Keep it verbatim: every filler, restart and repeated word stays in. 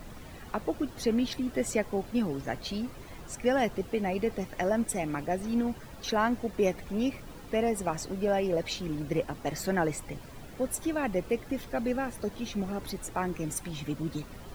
A pokud přemýšlíte, s jakou knihou začít, skvělé tipy najdete v L M C magazínu článku pět knih, které z vás udělají lepší lídry a personalisty. Poctivá detektivka by vás totiž mohla před spánkem spíš vybudit.